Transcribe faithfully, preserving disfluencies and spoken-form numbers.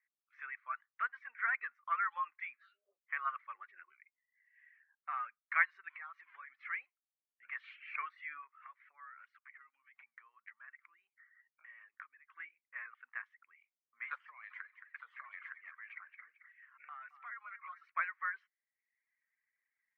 silly fun. Dungeons and Dragons, Honor Among Thieves. Had a lot of fun watching that movie. Uh, Guardians of the Galaxy Volume three. I guess shows you how far a superhero movie can go dramatically and comedically and fantastically. It's a strong entry. It's a strong entry. Yeah, very strong entry. Uh, Spider-Man Across the Spider-Verse.